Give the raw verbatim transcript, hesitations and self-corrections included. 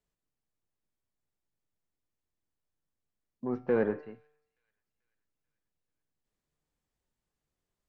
বুঝতে পেরেছি।